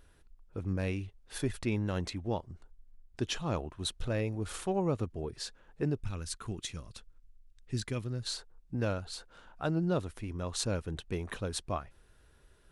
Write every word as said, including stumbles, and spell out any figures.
of May fifteen ninety-one, the child was playing with four other boys in the palace courtyard, his governess, nurse, and another female servant being close by.